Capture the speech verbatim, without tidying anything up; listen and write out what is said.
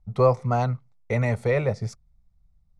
doce man N F L, así es